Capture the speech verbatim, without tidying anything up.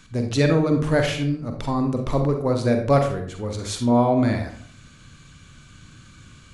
The general impression upon the public was that Butteridge was a small man.